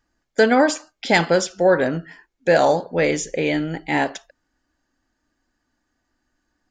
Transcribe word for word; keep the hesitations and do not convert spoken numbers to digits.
The North Campus Borden bell weighs in at